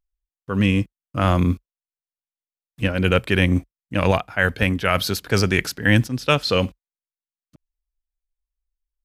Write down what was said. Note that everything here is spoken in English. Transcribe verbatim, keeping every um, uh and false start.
for me. Um, you know, ended up getting, you know, a lot higher paying jobs just because of the experience and stuff. So